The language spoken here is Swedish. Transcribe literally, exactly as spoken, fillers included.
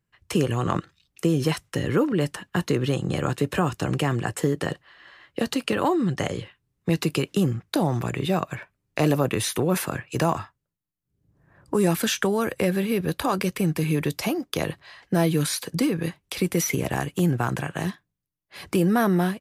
till honom: det är jätteroligt att du ringer och att vi pratar om gamla tider. Jag tycker om dig, men jag tycker inte om vad du gör eller vad du står för idag. Och jag förstår överhuvudtaget inte hur du tänker när just du kritiserar invandrare. Din mamma